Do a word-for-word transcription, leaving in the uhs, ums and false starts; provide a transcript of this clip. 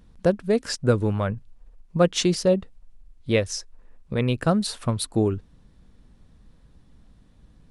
That vexed the woman, but she said, "Yes, when he comes from school."